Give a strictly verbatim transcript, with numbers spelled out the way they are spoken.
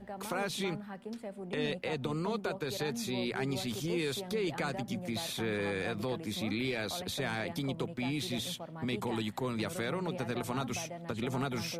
εκφράσει ε, εντονότατες έτσι ανησυχίες και οι κάτοικοι της, ε, εδώ της Ηλίας σε κινητοποιήσεις με οικολογικό ενδιαφέρον, ότι τα τηλέφωνά τους, τα τηλέφωνά τους